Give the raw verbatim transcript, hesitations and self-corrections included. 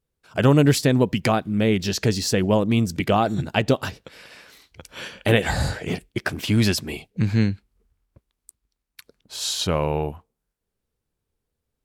I don't understand what begotten may just because you say, well, it means begotten. I don't, I, and it, it it confuses me. Mm-hmm. So